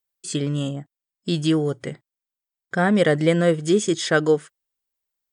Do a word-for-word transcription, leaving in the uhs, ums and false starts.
сильнее. Идиоты. Камера длиной в десять шагов.